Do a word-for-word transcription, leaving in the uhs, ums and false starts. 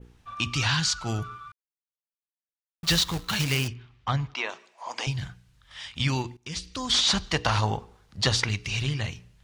इतिहासको जसको कहिल्यै अन्त्य हुँदैन। यो यस्तो सत्यता हो जसले धेरैलाई